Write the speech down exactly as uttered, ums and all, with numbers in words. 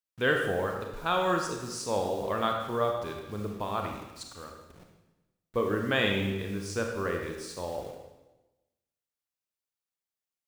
Therefore, the powers of the soul are not corrupted when the body is corrupted, but remain in the separated soul.